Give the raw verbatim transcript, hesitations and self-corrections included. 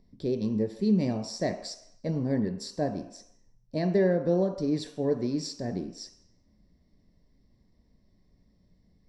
indicating the female sex in learned studies, and their abilities for these studies.